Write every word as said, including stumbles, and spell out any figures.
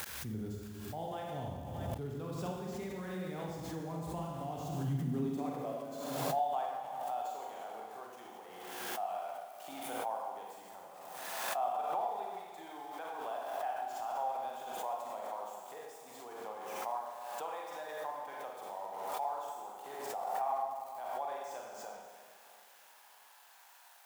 do this all night long. There's no Celtics game or anything else. It's your one spot in Boston where you can really talk about this all night. Uh, so again, I would encourage you to wait. Uh, Keith and Art will get to you coming up. Uh, but normally we do Metal Roulette at this time. I want to mention it's brought to you by Cars for Kids. Easy way to donate your car. Donate today, car will be picked up tomorrow. Go to cars for kids dot com at one eight seven seven.